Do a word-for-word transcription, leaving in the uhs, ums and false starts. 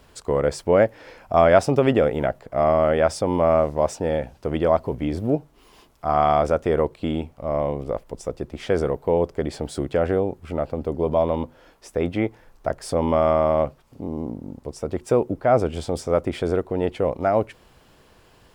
skôr svoje. Ja som to videl inak. Ja som vlastne to videl ako výzvu a za tie roky, za v podstate tých šesť rokov, odkedy som súťažil už na tomto globálnom stage, tak som v podstate chcel ukázať, že som sa za tých šesť rokov niečo naučil.